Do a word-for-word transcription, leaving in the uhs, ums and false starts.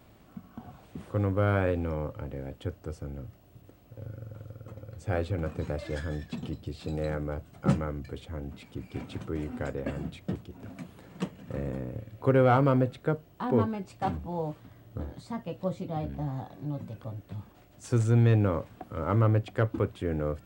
この場合のあれはちょっとその最初の手出し半チキキシネアマアマンプシ半チキキチプイカレ半チキキと、えー、これはアマメチカッポアマメチカッポ酒こしらえたのってこんとスズメのアマメチカッポ中の